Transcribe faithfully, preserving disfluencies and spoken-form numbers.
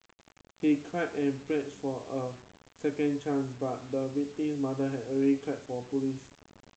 he cried and prayed for a second chance but the victim's mother had already called for police